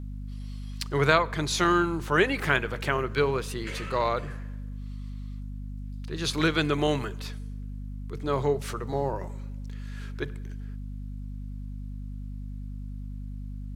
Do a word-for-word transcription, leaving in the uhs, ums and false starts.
And without concern for any kind of accountability to God, they just live in the moment with no hope for tomorrow. But